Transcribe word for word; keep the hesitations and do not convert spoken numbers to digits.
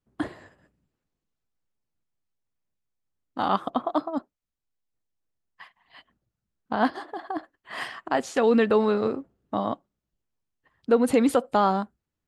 아. 아, 아, 진짜 오늘 너무, 어, 너무 재밌었다.